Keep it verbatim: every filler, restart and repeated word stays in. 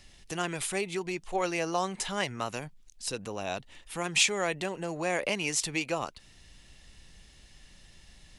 "Then I'm afraid you'll be poorly a long time, mother," said the lad, "for I'm sure I don't know where any is to be got."